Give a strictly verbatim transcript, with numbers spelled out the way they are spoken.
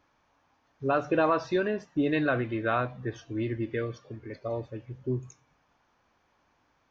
Las grabaciones tienen la habilidad de subir vídeos completados a YouTube.